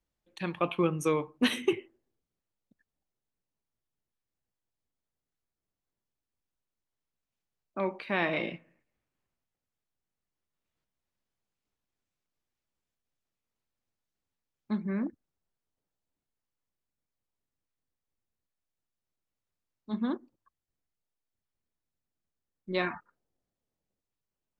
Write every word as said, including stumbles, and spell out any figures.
Temperaturen so. Okay. Mhm. Mhm. Ja.